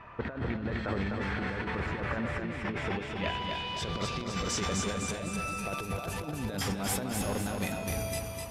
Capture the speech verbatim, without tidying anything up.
Bintang tahun ini dipersiapkan sebut-sebutnya seperti membersihkan kelenteng, patung-patung dan pemasangan ornamen.